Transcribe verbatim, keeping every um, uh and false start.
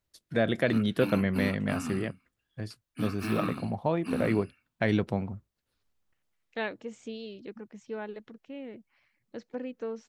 Darle cariñito también me, me hace bien. Es- no sé si vale como hobby, pero ahí voy, ahí lo pongo. Claro que sí, yo creo que sí vale porque los perritos